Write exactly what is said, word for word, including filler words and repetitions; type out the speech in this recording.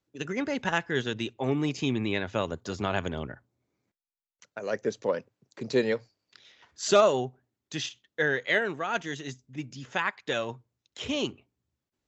The Green Bay Packers are the only team in the N F L that does not have an owner. I like this point. Continue. So, Aaron Rodgers is the de facto king